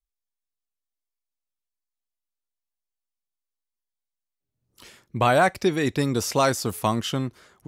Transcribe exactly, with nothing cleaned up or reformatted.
By activating the slicer function,